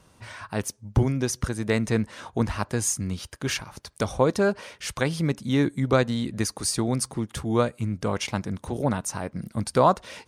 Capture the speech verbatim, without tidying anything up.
als Bundespräsidentin und hat es nicht geschafft. Doch heute spreche ich mit ihr über die Diskussionskultur in Deutschland in Corona-Zeiten. Und dort